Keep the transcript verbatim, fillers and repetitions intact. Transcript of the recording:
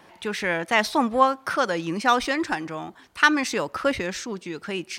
就是在颂钵课的营销宣传中，他们是有科学数据可以